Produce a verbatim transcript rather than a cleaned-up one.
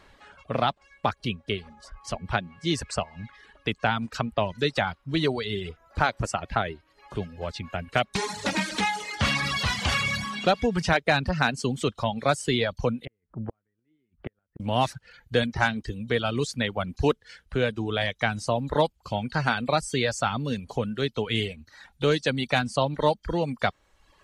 รับปักกิ่งเกมส์สองพันยี่สิบสองติดตามคำตอบได้จาก วี โอ เอ ภาคภาษาไทยกรุงวอชิงตันครับและผู้บัญชาการทหารสูงสุดของรัสเซียพลเอกวาเลรีเกราซิมอฟเดินทางถึงเบลารุสในวันพุธเพื่อดูแลการซ้อมรบของทหารรัสเซีย สามหมื่น คนด้วยตัวเองโดยจะมีการซ้อมรบร่วมกับ